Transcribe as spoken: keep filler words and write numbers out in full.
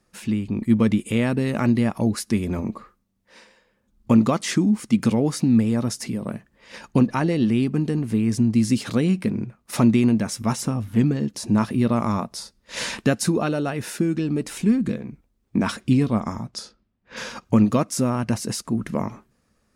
fliegen über die Erde an der Ausdehnung. Und Gott schuf die großen Meerestiere und alle lebenden Wesen, die sich regen, von denen das Wasser wimmelt nach ihrer Art. Dazu allerlei Vögel mit Flügeln, nach ihrer Art. Und Gott sah, dass es gut war.